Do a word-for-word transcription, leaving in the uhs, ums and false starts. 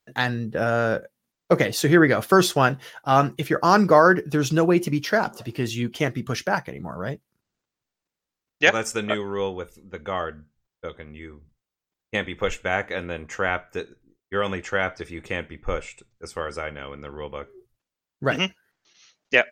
and uh, okay, so here we go. First one. Um, if you're on guard, there's no way to be trapped because you can't be pushed back anymore, right? Yeah, well, that's the new rule with the guard token. You can't be pushed back, and then trapped. You're only trapped if you can't be pushed, as far as I know, in the rulebook. Right. Mm-hmm. Yeah.